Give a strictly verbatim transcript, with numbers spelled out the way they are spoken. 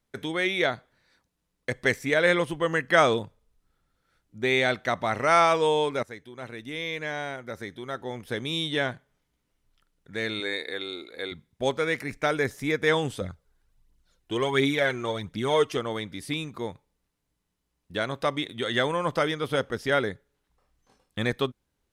que tú veías especiales en los supermercados de alcaparrado, de aceitunas rellenas, de aceituna con semillas, del el, el pote de cristal de siete onzas. Tú lo veías en noventa y ocho, noventa y cinco. Ya, no está, ya uno no está viendo esos especiales en estos